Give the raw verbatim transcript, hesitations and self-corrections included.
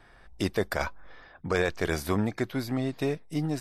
И така, бъдете разумни като змиите и не